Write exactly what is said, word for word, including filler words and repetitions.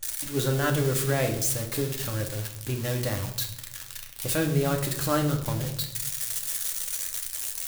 It was a ladder of rays, there could, however, be no doubt. If only I could climb upon it.